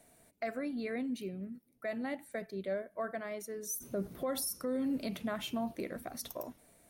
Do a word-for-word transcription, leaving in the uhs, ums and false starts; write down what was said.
Every year in June, Grenland Fritider organises the Porsgrunn International Theatre Festival.